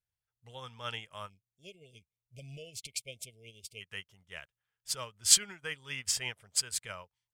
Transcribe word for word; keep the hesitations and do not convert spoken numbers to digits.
blowing money on literally the most expensive real estate they can get. So the sooner they leave San Francisco